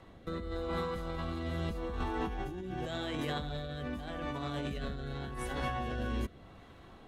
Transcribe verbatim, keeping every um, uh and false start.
budaya, dharma yang